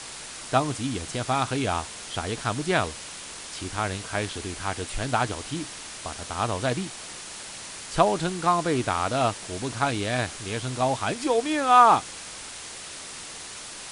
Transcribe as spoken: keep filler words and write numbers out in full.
当即眼前发黑啊，啥也看不见了。其他人开始对他这拳打脚踢，把他打倒在地。乔成刚被打得苦不堪言，连声高喊：“救命啊！”